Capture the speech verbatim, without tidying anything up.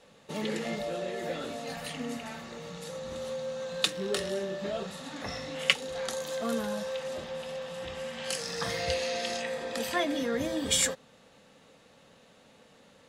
Oh no. They find me really short.